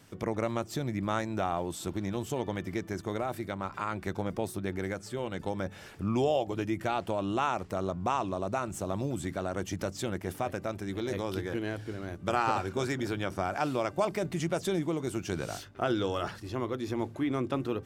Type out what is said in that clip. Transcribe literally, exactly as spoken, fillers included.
programmazioni di Mindhouse, quindi non solo come etichetta discografica ma anche come posto di aggregazione, come luogo dedicato all'arte, al ballo, alla danza, alla musica, alla recitazione, che fate tante di quelle eh, cose che ne ha, più ne mette. Bravi, così bisogna fare. Allora, qualche anticipazione di quello che succederà? Allora, diciamo che oggi siamo qui non tanto